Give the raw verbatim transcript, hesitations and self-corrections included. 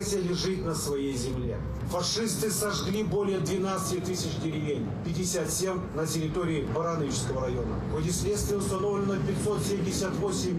жить на своей земле. Фашисты сожгли более двенадцати тысяч деревень, пятьдесят семь на территории Барановичского района. В ходе следствия установлено пятьсот семьдесят восемь